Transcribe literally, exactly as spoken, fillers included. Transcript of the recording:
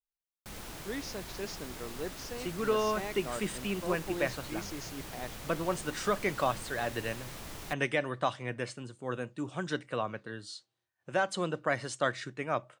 Three such systems are LibSync, siguro tig fifteen to twenty pesos lang. But once the trucking costs are added in, and again we're talking a distance of more than two hundred kilometers, that's when the prices start shooting up.